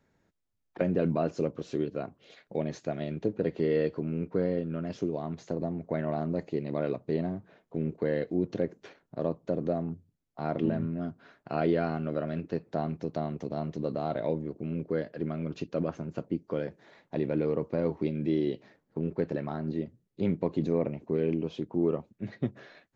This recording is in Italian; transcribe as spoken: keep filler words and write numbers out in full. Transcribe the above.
prende al balzo la possibilità, onestamente, perché comunque non è solo Amsterdam qua in Olanda che ne vale la pena, comunque Utrecht, Rotterdam, Mm. Harlem, Haia hanno veramente tanto, tanto, tanto da dare. Ovvio, comunque rimangono città abbastanza piccole a livello europeo, quindi comunque te le mangi in pochi giorni, quello sicuro.